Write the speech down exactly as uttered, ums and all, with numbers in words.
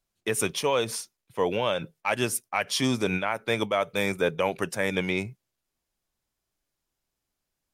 it's a choice. For one, I just I choose to not think about things that don't pertain to me.